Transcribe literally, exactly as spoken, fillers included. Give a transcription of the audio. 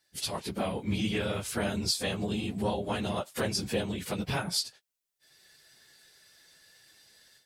We've talked about media, friends, family. Well, why not friends and family from the past?